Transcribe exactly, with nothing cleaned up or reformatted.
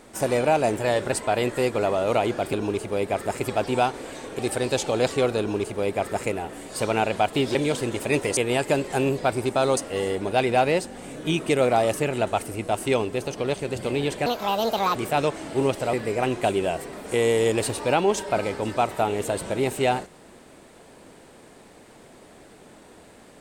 Celebra la entrega de Presparente, colaboradora ahí, partió el municipio de Cartagena, participativa en diferentes colegios del municipio de Cartagena. Se van a repartir premios en diferentes unidades que han, han participado en eh, modalidades y quiero agradecer la participación de estos colegios, de estos niños que han realizado unos trabajos de gran calidad. Eh, les esperamos para que compartan esa experiencia.